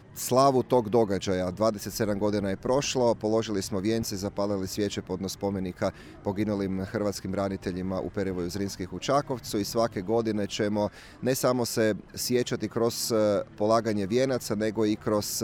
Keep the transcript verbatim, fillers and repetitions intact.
slavu tog događaja. dvadeset sedam godina je prošlo, položili smo vijence, zapalili svijeće podno spomenika poginulim hrvatskim braniteljima u Perivoju Zrinskih u Čakovcu i svake godine ćemo ne samo se sjećati kroz polaganje vijenaca, nego i kroz